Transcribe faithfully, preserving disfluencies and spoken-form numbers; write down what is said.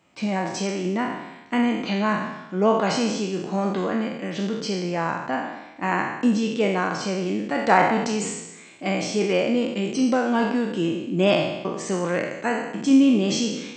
tuyal cheri na ane tenga lo gashi shi kondo ane rimbuchili ya ta inji ke na cheri ta diabetes shire ane jingba ngagyu ki ne sore ta jini ne shi